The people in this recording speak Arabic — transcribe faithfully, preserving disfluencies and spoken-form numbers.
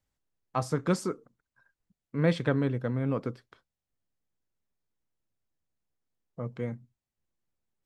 اصل القصه. ماشي، كملي كملي نقطتك. اوكي.